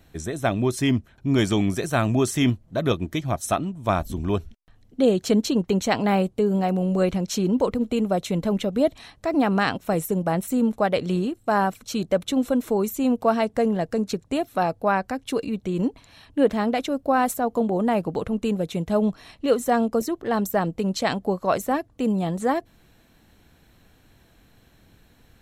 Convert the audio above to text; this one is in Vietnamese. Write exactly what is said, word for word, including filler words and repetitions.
Dễ dàng mua sim, người dùng dễ dàng mua sim đã được kích hoạt sẵn và dùng luôn. Để chấn chỉnh tình trạng này, từ ngày mười tháng chín, Bộ Thông tin và Truyền thông cho biết các nhà mạng phải dừng bán sim qua đại lý và chỉ tập trung phân phối sim qua hai kênh là kênh trực tiếp và qua các chuỗi uy tín. Nửa tháng đã trôi qua sau công bố này của Bộ Thông tin và Truyền thông, liệu rằng có giúp làm giảm tình trạng cuộc gọi rác, tin nhắn rác?